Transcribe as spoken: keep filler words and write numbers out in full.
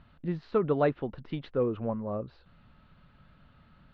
It is so delightful to teach those one loves.